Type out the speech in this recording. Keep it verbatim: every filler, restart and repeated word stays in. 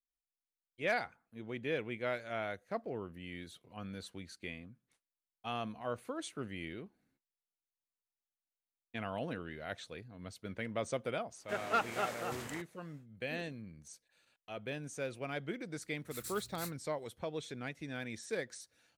Yeah, we did. We got a couple reviews on this week's game. Um, our first review, and our only review, actually, I must have been thinking about something else. Uh, we got a review from Benz. Uh, Ben says, when I booted this game for the first time and saw it was published in nineteen ninety-six,